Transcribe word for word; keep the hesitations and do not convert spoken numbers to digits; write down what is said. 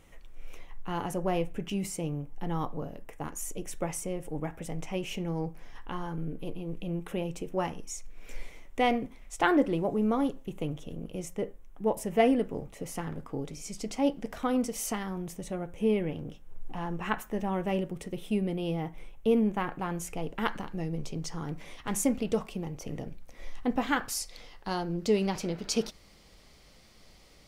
uh, as a way of producing an artwork that's expressive or representational um, in, in, in creative ways, then standardly what we might be thinking is that what's available to sound recorders is to take the kinds of sounds that are appearing, um, perhaps that are available to the human ear in that landscape at that moment in time, and simply documenting them. And perhaps um, doing that in a particular